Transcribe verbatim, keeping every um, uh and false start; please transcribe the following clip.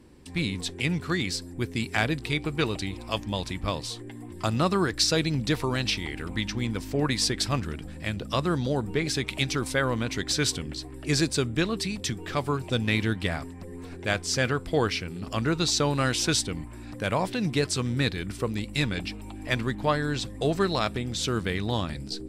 Speeds increase with the added capability of multi-pulse. Another exciting differentiator between the forty-six hundred and other more basic interferometric systems is its ability to cover the nadir gap, that center portion under the sonar system that often gets omitted from the image and requires overlapping survey lines.